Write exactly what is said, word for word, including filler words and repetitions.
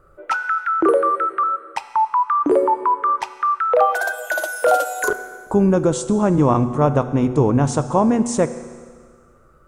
Kung nagustuhan nyo ang product na ito, nasa comment section